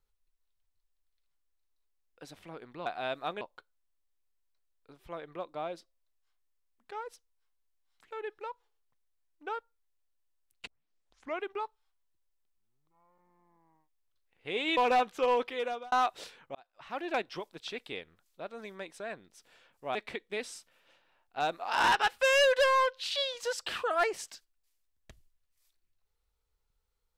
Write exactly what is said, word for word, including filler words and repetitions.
There's a floating block. Um, I'm gonna. There's a floating block, guys. Guys, floating block. Nope. Floating block. He's what I'm talking about. Right, how did I drop the chicken? That doesn't even make sense. Right, I'm gonna cook this. Um, ah, my food! Oh, Jesus Christ!